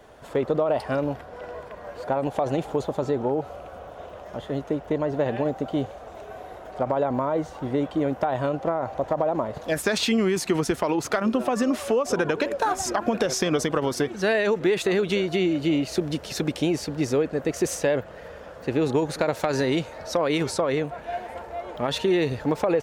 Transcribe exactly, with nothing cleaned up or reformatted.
Feio, toda hora errando. Os caras não fazem nem força pra fazer gol. Acho que a gente tem que ter mais vergonha, tem que trabalhar mais e ver que onde tá errando pra, pra trabalhar mais. É certinho isso que você falou, os caras não estão fazendo força, Dedé. O que é que tá acontecendo assim pra você? É, erro besta, erro de, de, de sub quinze, sub dezoito, né? Tem que ser sincero. Você vê os gols que os caras fazem aí, só erro, só erro. Eu acho que, como eu falei,